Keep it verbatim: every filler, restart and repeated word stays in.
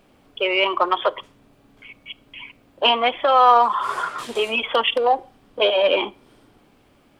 que viven con nosotros. En eso diviso yo eh,